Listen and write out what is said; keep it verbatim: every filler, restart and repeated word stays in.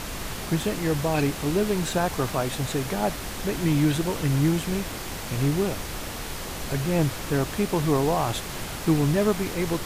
Present your body a living sacrifice and say, God, make me usable and use me, and he will. Again, there are people who are lost who will never be able